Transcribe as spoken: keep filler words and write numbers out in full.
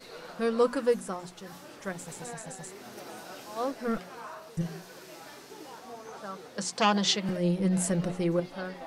Her look of exhaustion dresses all her astonishingly in sympathy with her.